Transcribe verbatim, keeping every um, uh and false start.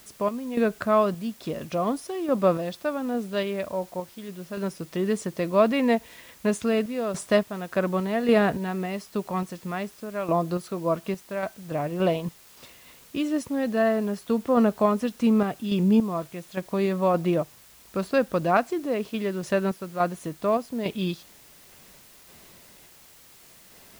Spominje ga kao Dickija Jonesa i obaveštava nas da je oko hiljadu sedamsto tridesete. godine nasledio Stefana Carbonellija na mestu koncertmajstora londonskog orkestra Drury Lane. Izvesno je da je nastupao na koncertima i mimo orkestra koji je vodio. Postoje podaci da je hiljadu sedamsto dvadeset osme i